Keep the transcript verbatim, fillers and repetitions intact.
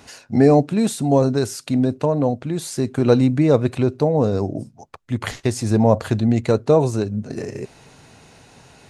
Mais en plus, moi, de- ce qui m'étonne en plus, c'est que la Libye, avec le temps, euh, ou plus précisément après deux mille quatorze,